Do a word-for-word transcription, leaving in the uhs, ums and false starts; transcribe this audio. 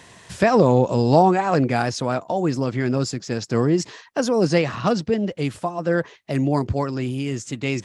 fellow Long Island guy, so I always love hearing those success stories, as well as a husband, a father, and more importantly, he is today's